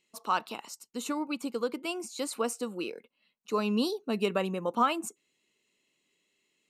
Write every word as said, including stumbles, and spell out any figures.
Podcast, the show where we take a look at things just west of weird. Join me, my good buddy Mabel Pines,